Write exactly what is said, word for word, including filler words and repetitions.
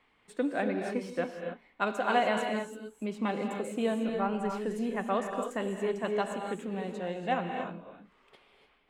Bestimmt eine Geschichte. Aber zuallererst würde mich mal interessieren, wann sich für Sie herauskristallisiert hat, dass Sie Culture Managerin werden wollen.